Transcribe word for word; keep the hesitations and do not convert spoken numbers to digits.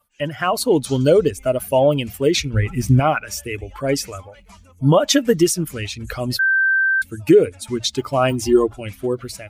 and households will notice that a falling inflation rate is not a stable price level. Much of the disinflation comes for goods, which declined zero point four percent